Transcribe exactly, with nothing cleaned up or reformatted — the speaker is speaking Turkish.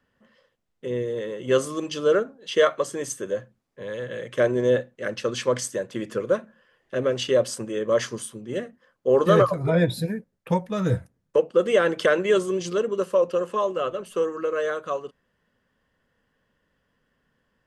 e, yazılımcıların şey yapmasını istedi. E, kendine yani çalışmak isteyen Twitter'da hemen şey yapsın diye, başvursun diye. Oradan Evet, aldı, hepsini topladı. topladı. Yani kendi yazılımcıları bu defa o tarafa aldı adam. Serverları ayağa kaldırdı.